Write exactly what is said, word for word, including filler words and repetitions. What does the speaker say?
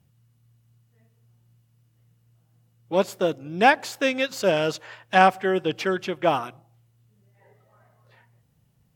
What's the next thing it says after the church of God?